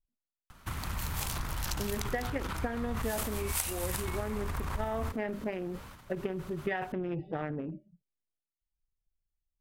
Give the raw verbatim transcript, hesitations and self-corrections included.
In the Second Sino-Japanese War, he won the Sakhalin campaign against the Japanese army.